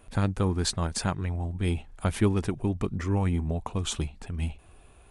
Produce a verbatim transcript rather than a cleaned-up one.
Sad though this night's happening will be, I feel that it will but draw you more closely to me.